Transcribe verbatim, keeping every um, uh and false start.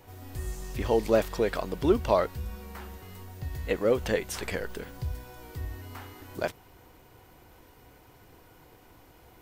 If you hold left click on the blue part, it rotates the character. Left